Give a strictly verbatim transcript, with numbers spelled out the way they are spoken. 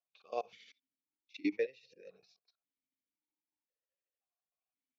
Gosh, she finished the list.